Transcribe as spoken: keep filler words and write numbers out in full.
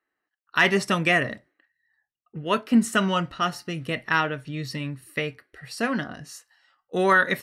I just don't get it. What can someone possibly get out of using fake personas? Or if